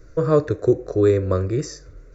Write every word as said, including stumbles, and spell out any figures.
Know how to cook Kueh Manggis?